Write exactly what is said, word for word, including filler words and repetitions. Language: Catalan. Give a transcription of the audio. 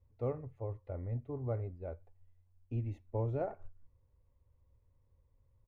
entorn fortament urbanitzat i disposa